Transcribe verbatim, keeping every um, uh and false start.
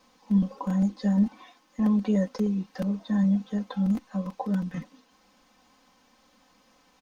kumurwanya cyane yaramubwiye ati “Ibitabo byanyu byatumye abakurambere